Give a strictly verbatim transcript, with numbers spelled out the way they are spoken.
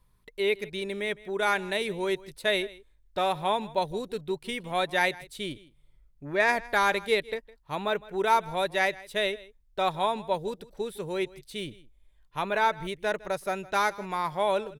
एक दिनमे पूरा नहि होइत छै तऽ हम बहुत दुखी भऽ जाइत छी, उएह टारगेट हमर पूरा भऽ जाइत छै तऽ हम बहुत खुश होइत छी, हमरा भीतर प्रसन्नताक माहौल